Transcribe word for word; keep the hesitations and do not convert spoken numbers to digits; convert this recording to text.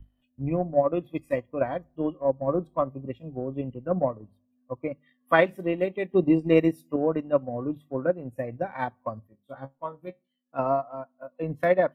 new modules which Sitecore adds, those uh, modules configuration goes into the modules. Okay, files related to this layer is stored in the modules folder inside the app config. So app config uh, uh, inside app